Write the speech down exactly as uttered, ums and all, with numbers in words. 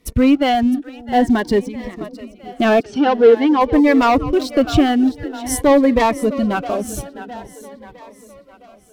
Breathe in as much as you can. Now exhale, breathing. Open your mouth, push the chin slowly back with the knuckles.